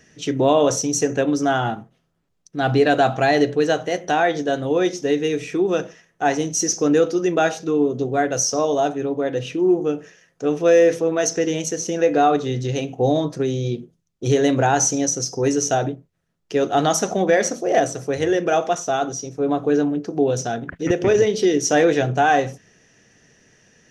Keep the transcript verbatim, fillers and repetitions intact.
futebol, assim, sentamos na, na beira da praia, depois até tarde da noite, daí veio chuva, a gente se escondeu tudo embaixo do, do guarda-sol lá, virou guarda-chuva. Então foi, foi uma experiência, assim, legal de, de reencontro e, e relembrar, assim, essas coisas, sabe? Que eu- a nossa conversa foi essa, foi relembrar o passado, assim, foi uma coisa muito boa, sabe? E depois a gente saiu jantar,